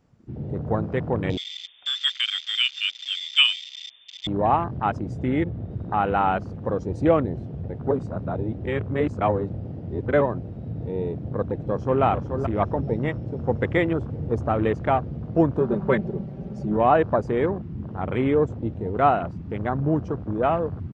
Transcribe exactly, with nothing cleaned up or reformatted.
que cuente con él y va a asistir a las procesiones. Recuerda, Tari Hermeisraue, Dragón, eh, protector solar. Si va con, peñe, con pequeños, establezca puntos de encuentro. Si va de paseo a ríos y quebradas, tengan mucho cuidado.